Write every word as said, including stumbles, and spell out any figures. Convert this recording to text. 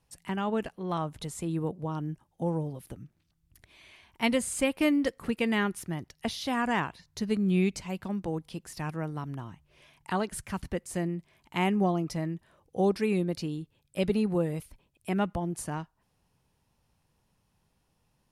and I would love to see you at one or all of them. And a second quick announcement, a shout out to the new Take On Board Kickstarter alumni, Alex Cuthbertson, Anne Wallington, Audrey Umity, Ebony Worth, Emma Bonser,